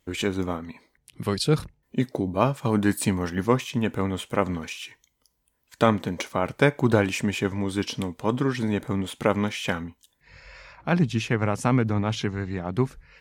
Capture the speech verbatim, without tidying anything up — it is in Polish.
się z Wami Wojciech i Kuba w audycji Możliwości Niepełnosprawności. W tamten czwartek udaliśmy się w muzyczną podróż z niepełnosprawnościami. Ale dzisiaj wracamy do naszych wywiadów